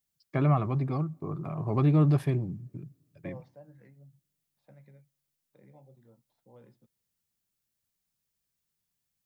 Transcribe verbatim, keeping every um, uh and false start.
اتكلم على بادي جارد ولا هو بادي جارد ده فيلم اه تقريبا؟ استنى تقريبا، استنى كده، تقريبا بودي جارد هو الاسم.